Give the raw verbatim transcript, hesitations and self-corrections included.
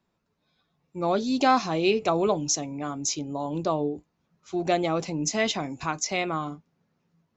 我依家喺九龍城衙前塱道，附近有停車場泊車嗎